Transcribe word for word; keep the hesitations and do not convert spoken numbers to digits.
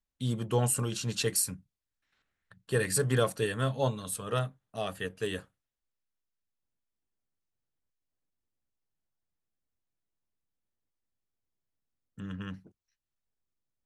İyi bir donsun, o içini çeksin. Gerekirse bir hafta yeme, ondan sonra afiyetle ye. Hı hı.